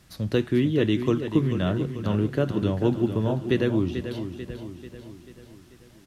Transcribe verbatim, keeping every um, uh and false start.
sont accueillis à l'école communale dans le cadre d'un regroupement pédagogique.